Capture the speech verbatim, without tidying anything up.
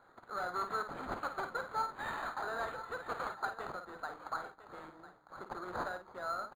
I don't like such a content of this like fighting situation here.